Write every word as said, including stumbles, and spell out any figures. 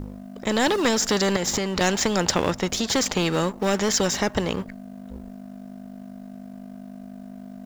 Another male student is seen dancing on top of the teacher's table while this was happening.